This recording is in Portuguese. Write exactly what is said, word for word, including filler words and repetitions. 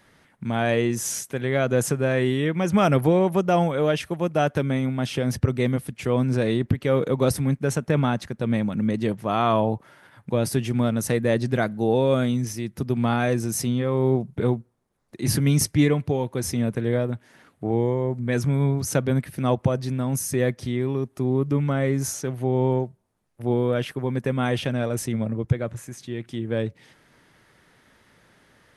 Mas, tá ligado? Essa daí. Mas, mano, eu vou, vou dar um. Eu acho que eu vou dar também uma chance pro Game of Thrones aí, porque eu, eu gosto muito dessa temática também, mano. Medieval. Gosto de, mano, essa ideia de dragões e tudo mais, assim, eu, eu. Isso me inspira um pouco, assim, ó, tá ligado? Ou mesmo sabendo que o final pode não ser aquilo, tudo, mas eu vou. Vou, acho que eu vou meter marcha nela, assim, mano. Vou pegar pra assistir aqui, velho.